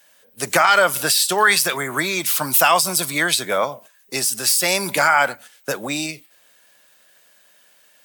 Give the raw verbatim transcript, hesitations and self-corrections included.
The God of the stories that we read from thousands of years ago is the same God that we